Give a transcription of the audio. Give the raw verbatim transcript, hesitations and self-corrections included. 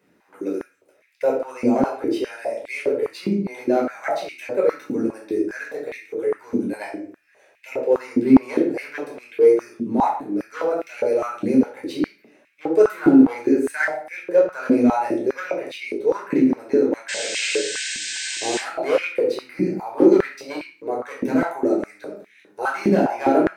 உள்ளது. தற்போதைய ஆளுங்கட்சியான லேபர் கட்சி எளிதாக ஆட்சியை தக்க வைத்துக் கொள்ளும் என்று கருத்து கணிப்புகள் கூறுகின்றன. தற்போதைய பிரீமியர் ஐம்பத்தி மூன்று வயது மார்க் மெகோவன் தலைமையிலான லேபர் கட்சி முப்பத்தி நான்கு வயது சாக் பில்கப் தலைமையிலான லிபரல் கட்சியை தோற்கடிக்கும் என்று எதிர்பார்க்கிறார்கள். ஆனால் லேபர் கட்சிக்கு அமோக வெற்றியை மக்கள் தரக்கூடாது என்றும் அதீத அதிகாரம்